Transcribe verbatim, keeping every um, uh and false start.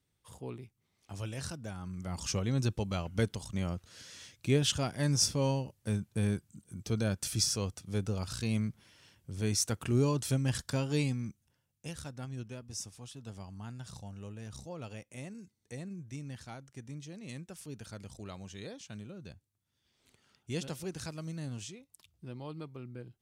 חולי. אבל איך אדם, ואנחנו שואלים את זה פה בהרבה תוכניות, כי יש לך אין ספור, אתה יודע, תפיסות ודרכים והסתכלויות ומחקרים, איך אדם יודע בסופו של דבר מה נכון לו לאכול? הרי אין, אין דין אחד כדין שני, אין תפריט אחד לכולם, או שיש? אני לא יודע. יש תפריט אחד למין האנושי? זה מאוד מבלבל.